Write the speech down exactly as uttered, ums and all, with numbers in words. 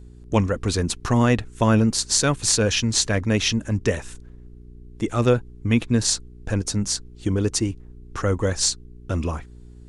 One represents pride, violence, self-assertion, stagnation, and death. The other, meekness, penitence, humility, progress, and life.